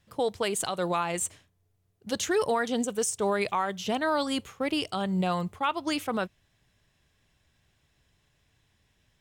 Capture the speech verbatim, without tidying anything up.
cool place otherwise. The true origins of this story are generally pretty unknown, probably from a